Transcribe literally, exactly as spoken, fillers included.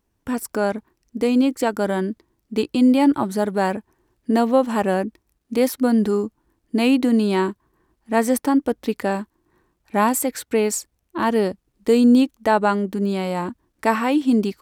भास्कर, दैनिक जागरण, दि Indian Observer, नव भारत, देशबन्धु, नई दुनिया, राजस्थान पत्रिका, राज एक्सप्रेस आरो दैनिक दाबां दुनियाया गाहाय हिन्दी